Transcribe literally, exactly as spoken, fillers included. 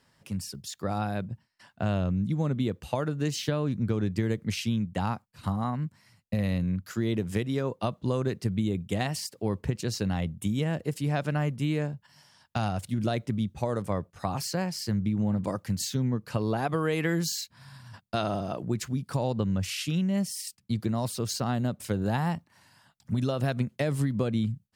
and subscribe. Um, you want to be a part of this show, you can go to deer deck machine dot com and create a video, upload it to be a guest, or pitch us an idea if you have an idea. Uh, if you'd like to be part of our process and be one of our consumer collaborators, uh, which we call the machinist, you can also sign up for that. We love having everybody